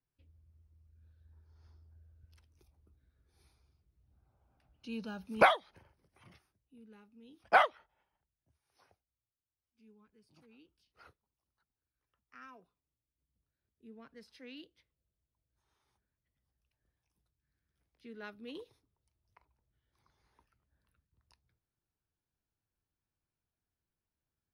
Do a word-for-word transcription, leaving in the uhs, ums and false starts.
Do you love me? You love me? Do you want this treat? Ow. You want this treat? Do you love me?